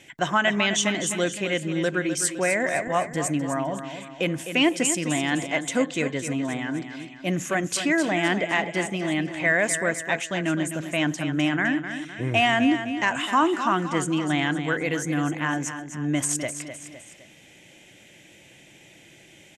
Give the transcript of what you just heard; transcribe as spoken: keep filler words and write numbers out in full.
The Haunted Mansion is located in Liberty Square at Walt Disney World, in Fantasyland at Tokyo Disneyland, in Frontierland at Disneyland Paris, where it's actually known as the Phantom Manor, and at Hong Kong Disneyland, where it is known as Mystic.